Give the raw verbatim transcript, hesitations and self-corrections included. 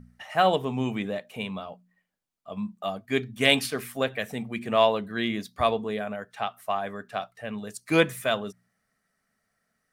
hell of a movie that came out. Um, a good gangster flick, I think we can all agree, is probably on our top five or top ten list. Goodfellas.